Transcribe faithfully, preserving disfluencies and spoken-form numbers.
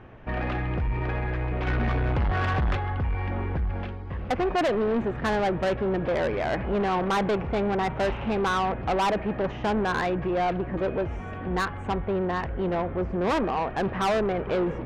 I think what it means is kind of like breaking the barrier. You know, my big thing when I first came out, a lot of people shunned the idea because it was not something that, you know, was normal. Empowerment is